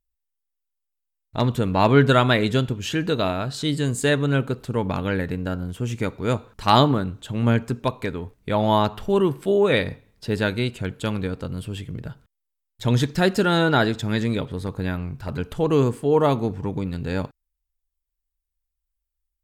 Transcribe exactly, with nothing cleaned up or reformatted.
아무튼 마블 드라마 에이전트 오브 실드가 시즌 칠을 끝으로 막을 내린다는 소식이었고요. 다음은 정말 뜻밖에도 영화 토르 사의 제작이 결정되었다는 소식입니다. 정식 타이틀은 아직 정해진 게 없어서 그냥 다들 토르 사라고 부르고 있는데요.